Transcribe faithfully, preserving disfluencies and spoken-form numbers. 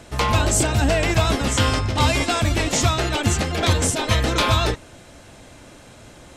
Ben sana heyranım.